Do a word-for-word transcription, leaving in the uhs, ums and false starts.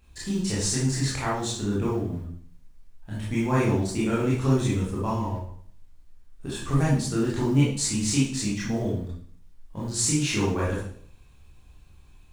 Skeeter sings his carols to the dawn, and bewails the early closing of the bar that prevents the little nips he seeks each morn on the seashore where the